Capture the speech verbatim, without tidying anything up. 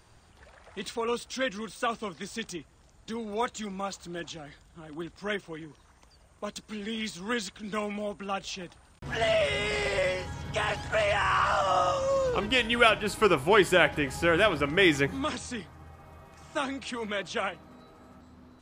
It follows trade routes south of the city. Do what you must, Medjay. I will pray for you. But please risk no more bloodshed. Please get me out! I'm getting you out just for the voice acting, sir. That was amazing. Mercy. Thank you, Medjay.